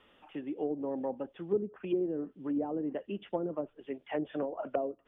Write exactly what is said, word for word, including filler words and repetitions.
to the old normal, but to really create a reality that each one of us is intentional about